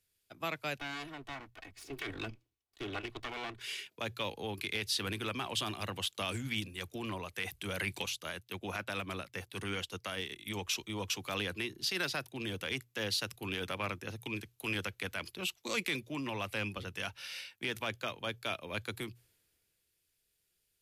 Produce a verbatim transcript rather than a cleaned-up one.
varkaita ihan tarpeeksi. Kyllä. Kyllä, niin kuin tavallaan vaikka oonkin etsivä, niin kyllä mä osaan arvostaa hyvin ja kunnolla tehtyä rikosta. Että joku hätälämällä tehty ryöstö tai juoksu, juoksukaljat, niin siinä sä et kunnioita itseä, sä et kunnioita vartijaa, sä et kunnioita ketään. Mutta jos oikein kunnolla tempaset ja viet vaikka, vaikka, vaikka ky-